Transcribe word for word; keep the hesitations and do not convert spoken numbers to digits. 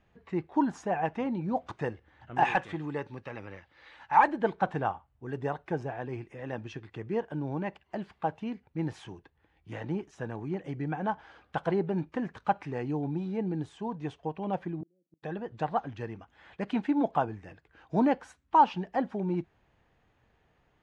كل ساعتين يقتل أحد في الولايات المتحدة الأمريكية. عدد القتلى والذي ركز عليه الإعلام بشكل كبير أنه هناك ألف قتيل من السود، يعني سنويا، أي بمعنى تقريبا ثلث قتلى يوميا من السود يسقطون في الولايات المتحدة الأمريكية جراء الجريمة. لكن في مقابل ذلك هناك ستة عشر ألف ومئتين